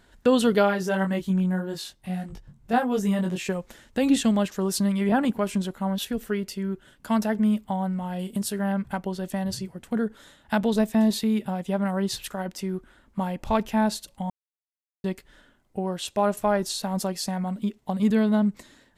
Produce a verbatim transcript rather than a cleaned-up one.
those are guys that are making me nervous. And that was the end of the show. Thank you so much for listening. If you have any questions or comments, feel free to contact me on my Instagram, at Bullseye Fantasy, or Twitter, at Bullseye Fantasy. Uh, if you haven't already subscribed to my podcast on music or Spotify, it sounds like Sam on, e- on either of them.